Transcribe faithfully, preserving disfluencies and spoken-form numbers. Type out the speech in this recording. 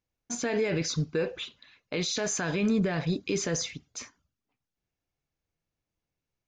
Installée avec son peuple, elle chassa Rénidari et sa suite.